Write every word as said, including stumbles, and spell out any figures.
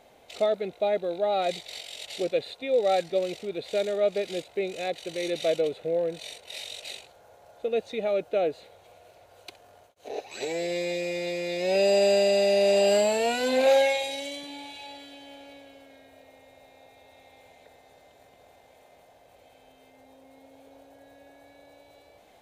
carbon fiber rod with a steel rod going through the center of it, and it's being activated by those horns. So let's see how it does.